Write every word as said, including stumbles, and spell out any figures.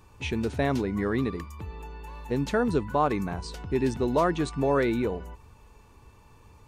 in the family Murinidae. In terms of body mass, it is the largest moray eel.